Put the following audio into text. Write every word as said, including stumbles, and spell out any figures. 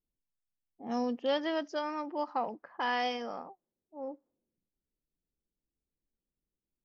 哎，我觉得这个真的不好开了。我